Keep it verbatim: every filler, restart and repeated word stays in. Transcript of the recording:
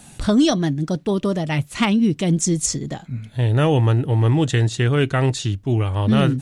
朋友们能够多多的来参与跟支持的。嗯，那我们我们目前协会刚起步了哈、嗯，那